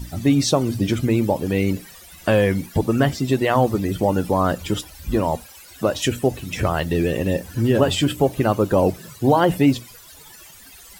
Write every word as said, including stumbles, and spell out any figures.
And these songs, they just mean what they mean. Um, but the message of the album is one of like, just, you know, let's just fucking try and do it, innit? Yeah. Let's just fucking have a go. Life is